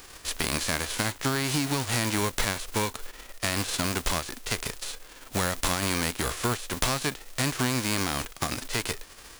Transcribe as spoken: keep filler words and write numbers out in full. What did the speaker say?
This being satisfactory, he will hand you a passbook and some deposit tickets, whereupon you make your first deposit, entering the amount on the ticket.